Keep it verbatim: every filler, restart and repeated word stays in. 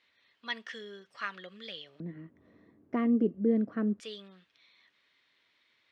มันคือความล้มเหลวนะคะการบิดเบือนความจริง